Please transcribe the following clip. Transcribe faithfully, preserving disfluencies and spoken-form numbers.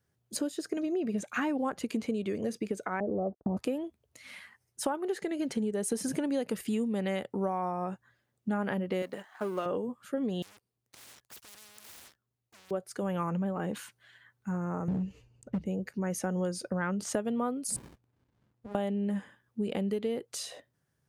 So it's just going to be me because I want to continue doing this because I love talking. So I'm just going to continue this. This is going to be like a few minute raw, non-edited hello from me. What's going on in my life. Um, I think my son was around seven months when we ended it.